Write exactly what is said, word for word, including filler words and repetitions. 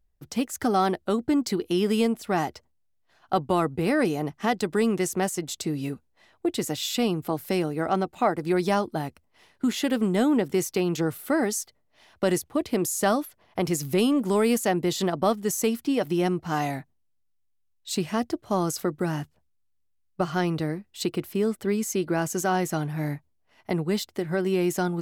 takes Kalan open to alien threat. A barbarian had to bring this message to you, which is a shameful failure on the part of your Yautlek, who should have known of this danger first, but has put himself and his vainglorious ambition above the safety of the Empire. She had to pause for breath. Behind her, she could feel three Seagrass's eyes on her, and wished that her liaison was